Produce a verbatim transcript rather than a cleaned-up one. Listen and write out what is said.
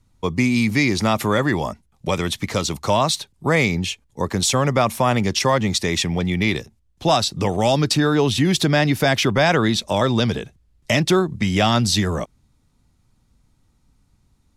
But B E V is not for everyone, whether it's because of cost, range, or concern about finding a charging station when you need it. Plus, the raw materials used to manufacture batteries are limited. Enter Beyond Zero.